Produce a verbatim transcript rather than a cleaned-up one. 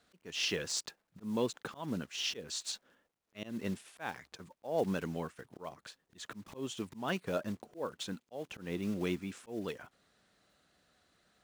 Like a schist, the most common of schists, and in fact of all metamorphic rocks, is composed of mica and quartz in alternating wavy folia.